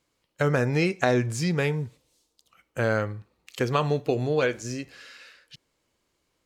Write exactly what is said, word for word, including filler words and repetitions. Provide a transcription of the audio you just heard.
un moment donné, elle dit même, euh, quasiment mot pour mot, elle dit